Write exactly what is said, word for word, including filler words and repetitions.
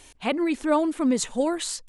Henry thrown from his horse?